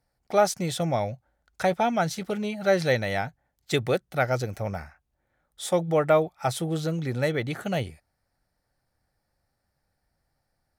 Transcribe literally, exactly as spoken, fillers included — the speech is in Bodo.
क्लासनि समाव खायफा मानसिफोरनि रायज्लायनाया जोबोद रागा जोंथावना, चकब'र्डआव आसुगुरजों लिरनाय बायदि खोनायो।